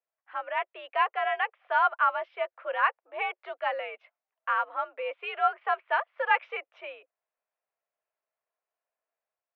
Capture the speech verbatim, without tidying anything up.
हमरा टीकाकरणक सब आवश्यक खुराक भेट चुकल अछि। आब हम बेसी रोग सबसँ सुरक्षित छी।